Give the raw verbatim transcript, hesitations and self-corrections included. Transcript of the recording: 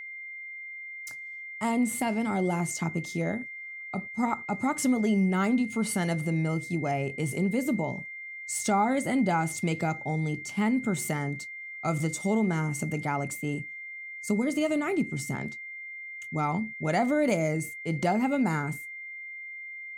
And seven, our last topic here, appro- approximately ninety percent of the Milky Way is invisible. Stars and dust make up only ten percent of the total mass of the galaxy. So where's the other ninety percent? Well, whatever it is, it does have a mass